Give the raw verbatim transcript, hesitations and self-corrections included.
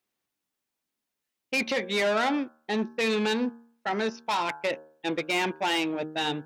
He took Urim and Thummim from his pocket and began playing with them.